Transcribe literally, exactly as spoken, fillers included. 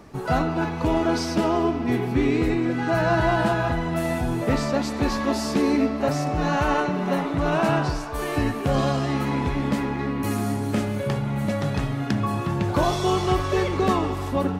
Dá-me coração, mi vida, estas tres cositas nada más te doy. Como no tengo fortuna,